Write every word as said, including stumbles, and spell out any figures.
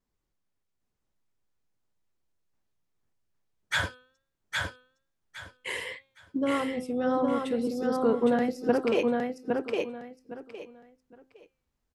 No, a mí sí me ha dado No, a mucho mí sí me ha susto. dado Una mucho vez, susto. creo que, una vez, creo que, una vez, creo que, una vez, creo que